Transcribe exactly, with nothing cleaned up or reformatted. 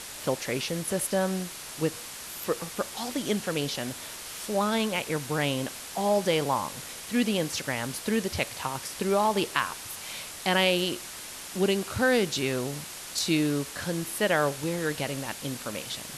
filtration system with for, for all the information flying at your brain all day long through the Instagrams, through the TikToks, through all the apps. And I would encourage you to consider where you're getting that information.